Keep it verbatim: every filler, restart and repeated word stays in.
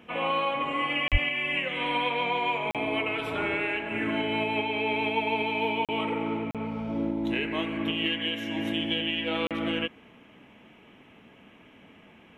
Mantiene su fidelidad.